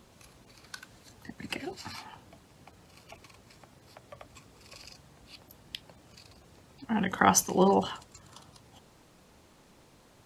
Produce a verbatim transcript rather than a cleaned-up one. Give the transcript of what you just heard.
There we go. Right across the little